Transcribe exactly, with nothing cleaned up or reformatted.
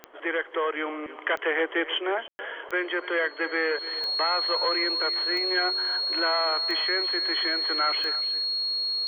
dyrektorium katechetyczne. Będzie to jak gdyby baza orientacyjna dla tysięcy, tysięcy naszych